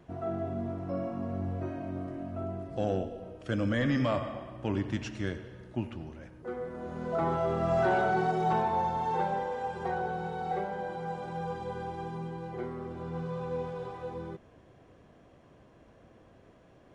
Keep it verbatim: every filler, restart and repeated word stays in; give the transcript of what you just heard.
O fenomenima političke kulture.